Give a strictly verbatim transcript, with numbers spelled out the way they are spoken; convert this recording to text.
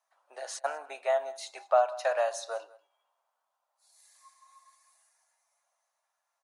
The sun began its departure as well.